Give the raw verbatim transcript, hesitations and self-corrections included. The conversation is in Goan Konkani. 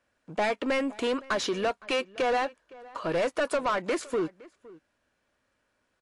बॅटमॅन थीम आशिल्लो केक केल्यार खरेंच ताचो वाडदीस फुल